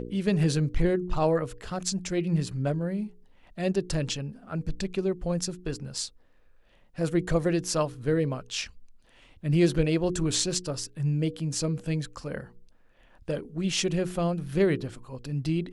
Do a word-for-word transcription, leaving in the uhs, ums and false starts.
Even his impaired power of concentrating his memory and attention on particular points of business has recovered itself very much, and he has been able to assist us in making some things clear that we should have found very difficult, indeed